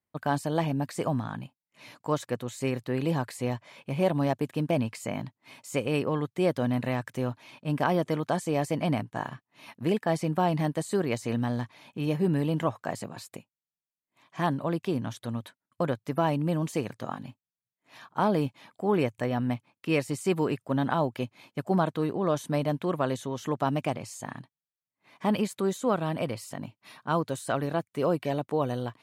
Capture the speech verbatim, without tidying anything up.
jalkaansa lähemmäksi omaani. Kosketus siirtyi lihaksia ja hermoja pitkin penikseen. Se ei ollut tietoinen reaktio, enkä ajatellut asiaa sen enempää. Vilkaisin vain häntä syrjäsilmällä ja hymyilin rohkaisevasti. Hän oli kiinnostunut, odotti vain minun siirtoani. Ali, kuljettajamme, kiersi sivuikkunan auki ja kumartui ulos meidän turvallisuuslupamme kädessään. Hän istui suoraan edessäni. Autossa oli ratti oikealla puolella